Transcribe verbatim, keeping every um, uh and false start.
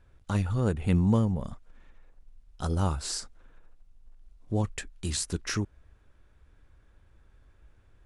I heard him murmur, "Alas, what is the truth?"